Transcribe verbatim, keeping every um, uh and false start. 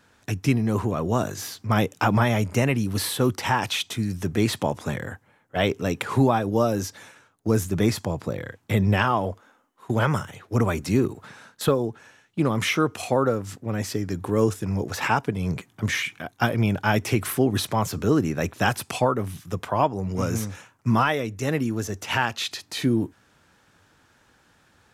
I didn't know who I was. My uh, my identity was so attached to the baseball player, right? Like who I was was the baseball player. And now, who am I? What do I do? So, you know, I'm sure part of when I say the growth and what was happening, I'm sh- I mean, I take full responsibility. Like that's part of the problem was mm-hmm. my identity was attached to